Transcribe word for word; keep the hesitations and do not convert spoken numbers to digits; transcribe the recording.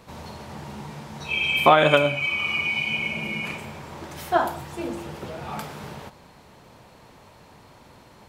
Fire her. Fuck, seriously.